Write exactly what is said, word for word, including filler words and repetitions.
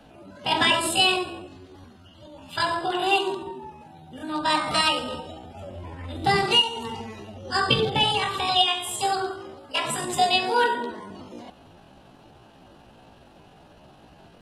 Pemaisin, Fangkunin, Lunobatay. Entendez, un pile pays a fait réaction, il a sanctionné.